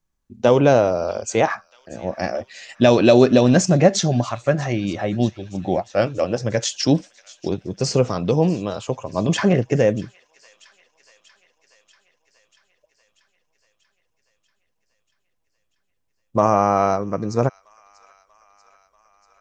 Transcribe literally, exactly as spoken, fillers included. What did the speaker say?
دولة سياحة. يعني لو لو لو الناس ما جاتش هم حرفيا هي هيموتوا من الجوع، فاهم؟ لو الناس ما جاتش تشوف وت- وتصرف عندهم، ما شكرا، ما عندهمش حاجة غير كده يا ابني. ما ما بالنسبة لك